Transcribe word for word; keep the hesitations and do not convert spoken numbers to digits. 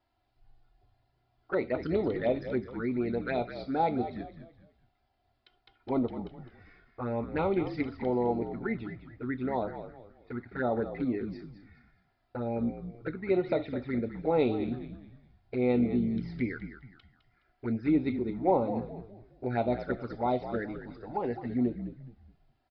Great, that's a numerator. That is the gradient of F's magnitude. Wonderful. Um, now we need to see what's going on with the region, the region R, so we can figure out what P is. Um, look at the intersection between the plane and the sphere. When z is equal to one, we'll have x squared plus y squared equals to one. That's the unit